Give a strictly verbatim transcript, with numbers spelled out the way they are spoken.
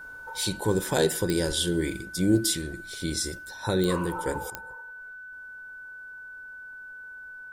He qualified for the Azzurri due to his Italian grandfather.